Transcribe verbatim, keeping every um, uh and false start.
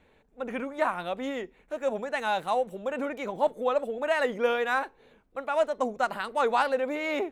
มันคือทุกอย่างอะพี่ถ้าเกิดผมไม่แต่งงานกับเขาผมไม่ได้ธุรกิจของครอบครัวแล้วผมไม่ได้อะไรอีกเลยนะมันแปลว่าจะถูกตัดหางปล่อยวัดเลยนะพี่